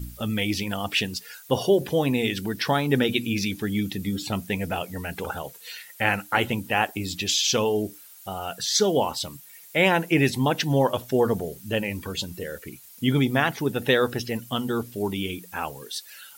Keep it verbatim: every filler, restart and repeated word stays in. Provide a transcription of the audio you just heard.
amazing options. The whole point is we're trying to make it easy for you to do something about your mental health. And I think that is just so, uh, so awesome. And it is much more affordable than in-person therapy. You can be matched with a therapist in under forty-eight hours.